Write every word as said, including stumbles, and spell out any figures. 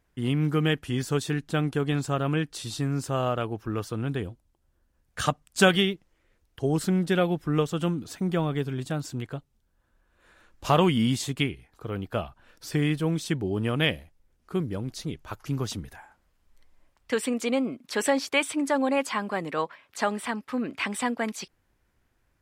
임금의 비서실장 격인 사람을 지신사라고 불렀었는데요. 갑자기 도승지라고 불러서 좀 생경하게 들리지 않습니까? 바로 이 시기, 그러니까 세종 십오 년에 그 명칭이 바뀐 것입니다. 도승지는 조선시대 승정원의 장관으로 정삼품 당상관직